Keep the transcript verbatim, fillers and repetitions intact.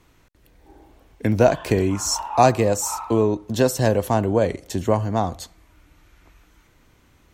In that case, I guess we'll just have to find a way to draw him out.